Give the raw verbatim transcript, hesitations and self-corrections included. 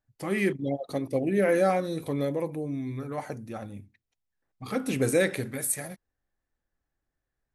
طيب ما كان طبيعي يعني، كنا برضو م- الواحد يعني ما كنتش بذاكر بس يعني.